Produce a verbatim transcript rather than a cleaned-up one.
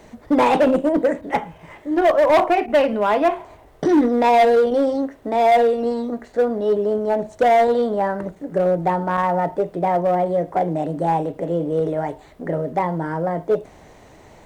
Näining. Nu okej, Benoit. Näining, näining, с умилением, с тянием, груда мало петлявой, коль мердяли перевелей, груда мало петлявой.